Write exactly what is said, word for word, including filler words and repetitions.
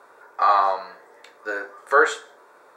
Um, the first